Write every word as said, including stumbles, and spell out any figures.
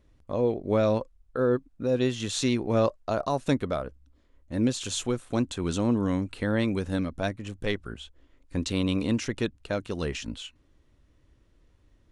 Oh, well, er, that is, you see, well, I I'll think about it." And Mister Swift went to his own room, carrying with him a package of papers containing intricate calculations.